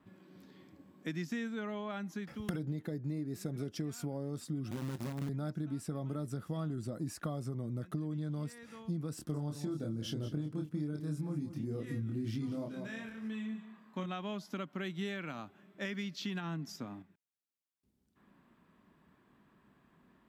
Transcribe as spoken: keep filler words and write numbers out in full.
Pred nekaj dnevi sem začel svojo službo med vami. Najprej bi se vam rad zahvalil za izkazano naklonjenost in vas prosil, da me še naprej podpirate z molitvijo in bližino. Con la vostra preghiera e vicinanza.